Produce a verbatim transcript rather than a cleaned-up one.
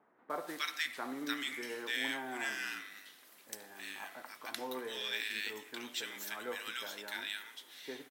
Parte, Parte también, también de, de una, una eh, a, a modo de introducción fenomenológica, digamos, digamos que